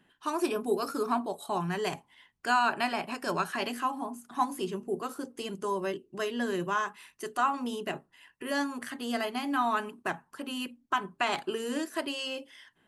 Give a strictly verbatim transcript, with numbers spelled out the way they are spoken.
ห้องสีชมพูก็คือห้องปกครองนั่นแหละก็นั่นแหละถ้าเกิดว่าใครได้เข้าห้องห้องสีชมพูก็คือเตรียมตัวไว้ไว้เลยว่าจะต้องมีแบบเรื่องคดีอะไรแน่นอนแบบคดีปั่นแปะหรือคดี